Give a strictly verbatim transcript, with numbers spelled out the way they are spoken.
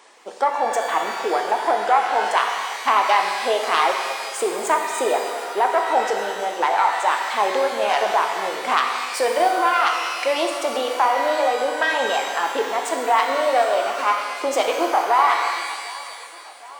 ก็คงจะผันผวนและคนก็คงจะพากันเทขายสินทรัพย์เสี่ยงแล้วก็คงจะมีเงินไหลออกจากไทยด้วยในระดับหนึ่งค่ะส่วนเรื่องว่ากรีซจะดีฟอลต์หนี้อะไรหรือไม่เนี่ยผิดนัดชำระหนี้เลยนะคะคุณเศรษฐีพูดบอกว่า